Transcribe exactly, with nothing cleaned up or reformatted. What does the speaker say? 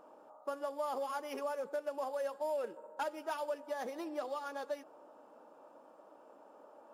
صلى الله عليه وآله وسلم وهو يقول: أبي دعوى الجاهلية وأنا بين